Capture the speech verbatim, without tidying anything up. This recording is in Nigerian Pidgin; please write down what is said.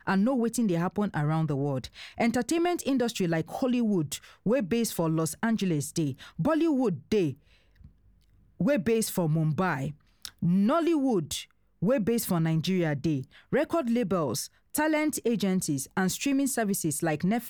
and know wetin dey happen around the world. Entertainment industry like Hollywood, wey based for Los Angeles dey, Bollywood dey, wey based for Mumbai, Nollywood, wey based for Nigeria dey, record labels, talent agencies and streaming services like Netflix